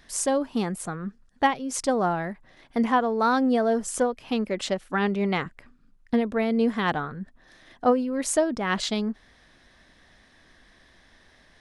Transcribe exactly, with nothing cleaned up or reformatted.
so handsome, that you still are, and had a long yellow silk handkerchief round your neck, and a brand new hat on. Oh, you were so dashing.